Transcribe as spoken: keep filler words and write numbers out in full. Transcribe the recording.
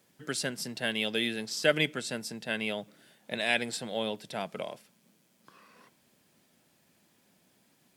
percent Centennial. They're using seventy percent Centennial and adding some oil to top it off.